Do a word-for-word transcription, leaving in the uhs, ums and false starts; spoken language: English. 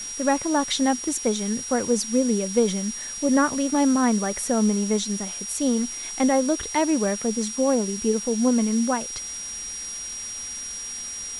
The recollection of this vision, for it was really a vision, would not leave my mind like so many visions I had seen, and I looked everywhere for this royally beautiful woman in white.